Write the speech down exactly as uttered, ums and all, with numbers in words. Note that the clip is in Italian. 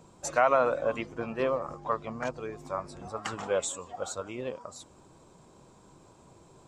Scala riprendeva a qualche metro di distanza, in senso inverso, per salire a sud.